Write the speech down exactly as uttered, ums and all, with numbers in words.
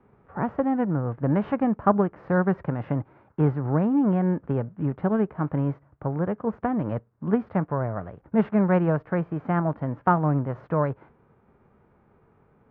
Precedented move. The Michigan Public Service Commission is reining in the utility company's political spending, at least temporarily. Michigan Radio's Tracy Samilton's following this story.